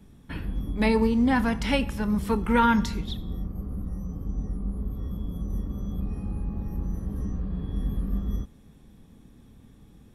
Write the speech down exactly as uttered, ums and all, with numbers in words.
May we never take them for granted.